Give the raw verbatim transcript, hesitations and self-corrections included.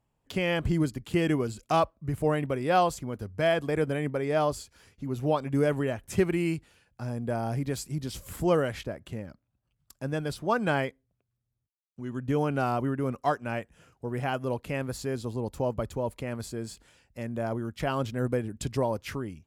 camp. He was the kid who was up before anybody else. He went to bed later than anybody else. He was wanting to do every activity, and uh, he just he just flourished at camp. And then this one night, we were doing uh, we were doing art night where we had little canvases, those little twelve by twelve canvases, and uh, we were challenging everybody to, to draw a tree.